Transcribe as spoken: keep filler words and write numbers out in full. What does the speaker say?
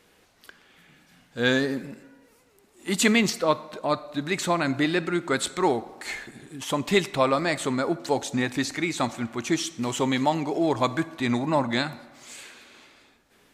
Ikke minst at, at Blix har en billedbruk og et språk som tiltaler meg som er oppvokst i et fiskerisamfunn på kysten og som i mange år har bodd i Nord-Norge.